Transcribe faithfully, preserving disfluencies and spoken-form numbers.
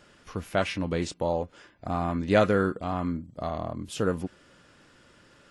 professional baseball. Um, the other um, um, sort of